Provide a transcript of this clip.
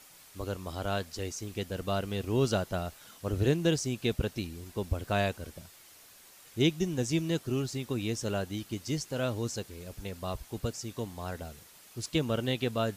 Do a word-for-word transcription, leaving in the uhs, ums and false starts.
मगर महाराज जयसिंह के दरबार में रोज आता और वीरेंद्र सिंह के प्रति उनको भड़काया करता। एक दिन नजीम ने क्रूर सिंह को यह सलाह दी कि जिस तरह हो सके अपने बाप कुपत सिंह को मार डालो। उसके मरने के बाद